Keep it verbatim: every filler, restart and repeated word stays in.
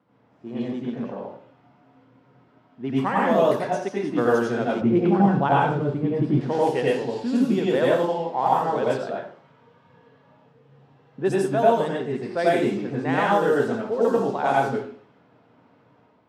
the N T P controller. The Primeworld Cut sixty version of the Acorn Plasma D N T Control Kit will soon be available on our website. This development is exciting because now there is an affordable plasma